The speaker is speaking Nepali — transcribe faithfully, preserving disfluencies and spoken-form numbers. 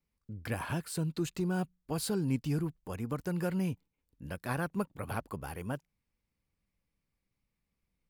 ग्राहक सन्तुष्टिमा पसल नीतिहरू परिवर्तन गर्ने नकारात्मक प्रभावको बारेमा